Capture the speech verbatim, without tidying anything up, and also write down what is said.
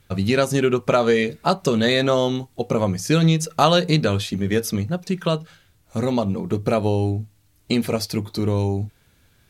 výrazně do dopravy, a to nejenom opravami silnic, ale i dalšími věcmi, například hromadnou dopravou, infrastrukturou,